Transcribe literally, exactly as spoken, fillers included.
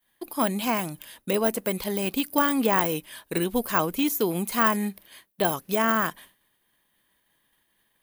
ทุกหนแห่งไม่ว่าจะเป็นทะเลที่กว้างใหญ่หรือภูเขาที่สูงชันดอกหญ้า